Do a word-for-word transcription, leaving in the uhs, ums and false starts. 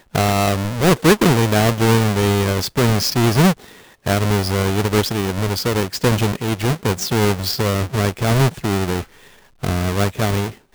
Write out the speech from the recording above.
um, more frequently now during the uh, spring season. Adam is a University of Minnesota Extension agent that serves uh, Wright County through the uh, Wright County